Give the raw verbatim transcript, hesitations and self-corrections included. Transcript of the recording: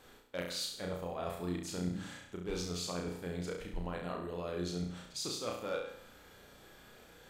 ex-N F L athletes and the business side of things that people might not realize, and just the stuff that